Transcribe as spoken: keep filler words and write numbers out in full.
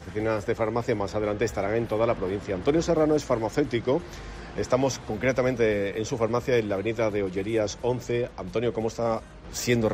Oficinas de farmacia más adelante estarán en toda la provincia. Antonio Serrano es farmacéutico. Estamos concretamente en su farmacia en la avenida de Ollerías once. Antonio, ¿cómo está siendo